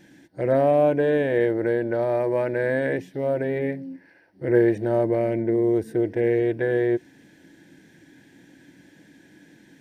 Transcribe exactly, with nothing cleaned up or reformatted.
Radhe Vrindavaneshwari Vrishna Bandhu Sute Devi.